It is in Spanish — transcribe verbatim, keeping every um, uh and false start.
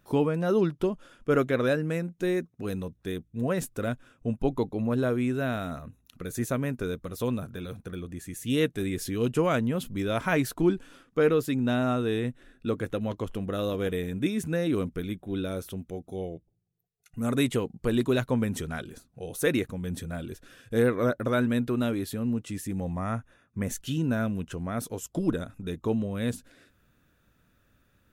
joven adulto, pero que realmente, bueno, te muestra un poco cómo es la vida precisamente de personas de los, entre los diecisiete, dieciocho años, vida high school, pero sin nada de lo que estamos acostumbrados a ver en Disney o en películas un poco, mejor dicho, películas convencionales o series convencionales. Es realmente una visión muchísimo más mezquina, mucho más oscura de cómo es